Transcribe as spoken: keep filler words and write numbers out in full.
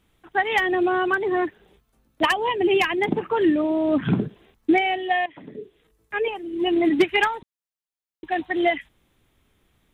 سريع انا ما معناها العوامل هي على الناس الكل و يعني الديفيرونس كان في